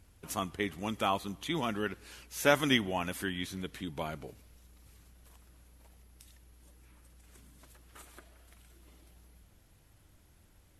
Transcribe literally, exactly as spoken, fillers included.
It's on page one thousand two hundred seventy-one if you're using the Pew Bible.